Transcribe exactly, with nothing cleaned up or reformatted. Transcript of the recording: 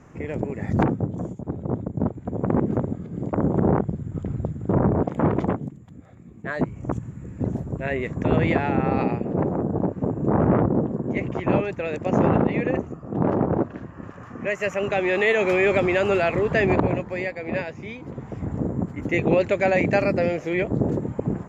Qué locura esto. Nadie. Nadie. Estoy a diez kilómetros de Paso de los Libres. Gracias a un camionero que me vio caminando en la ruta y me dijo que no podía caminar así. Y te, como él toca la guitarra también me subió.